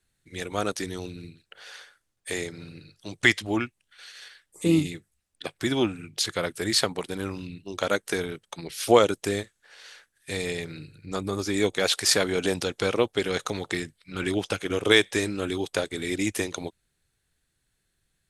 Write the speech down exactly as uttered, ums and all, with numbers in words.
Mi hermana tiene un, em, un pitbull Sí, y los pitbull se caracterizan por tener un, un carácter como fuerte. Em, no, no no te digo que, haz- que sea violento el perro, pero es como que no le gusta que lo reten, no le gusta que le griten, como